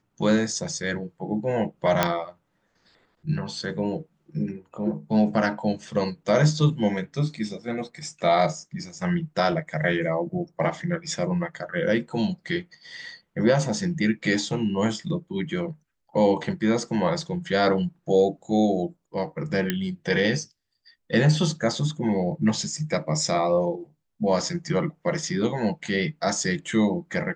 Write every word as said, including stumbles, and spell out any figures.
puedes hacer un poco como para, no sé, como, mm, como, como para confrontar estos momentos quizás en los que estás, quizás a mitad de la carrera o para finalizar una carrera y como que empiezas a sentir que eso no es lo tuyo o que empiezas como a desconfiar un poco o, o a perder el interés. En esos casos, como no sé si te ha pasado o has sentido algo parecido, como que has hecho que